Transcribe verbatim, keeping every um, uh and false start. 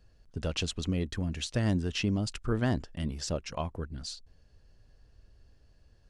The Duchess was made to understand that she must prevent any such awkwardness.